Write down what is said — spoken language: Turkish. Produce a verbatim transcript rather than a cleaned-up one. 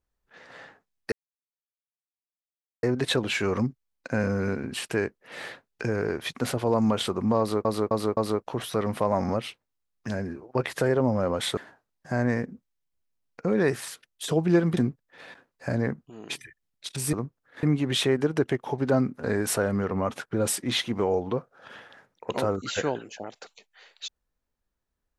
Evde çalışıyorum. Ee, işte e, fitness'a falan başladım. Bazı bazı bazı bazı kurslarım falan var. Yani vakit ayıramamaya başladım. Yani öyle hobilerim birin. Yani Hmm. işte çiziyorum. Benim gibi şeyleri de pek hobiden e, sayamıyorum artık. Biraz iş gibi oldu. O O tarz. işi olmuş artık.